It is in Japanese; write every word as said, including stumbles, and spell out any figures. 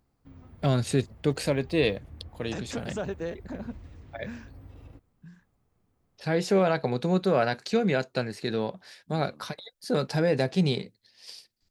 あの、説得されて、これ行くしか説得ない。されて。はい。最初はなんかもともとはなんか興味あったんですけど、まあ、カニスのためだけに